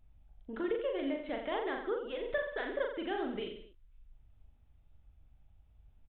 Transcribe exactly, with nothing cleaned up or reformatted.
గుడికి వెళ్ళొచ్చాక నాకు ఎంతో సంతృప్తిగా ఉంది.